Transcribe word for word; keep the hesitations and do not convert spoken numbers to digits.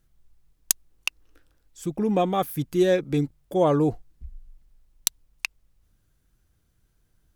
Sukulu mama fitiɛ ben koalo.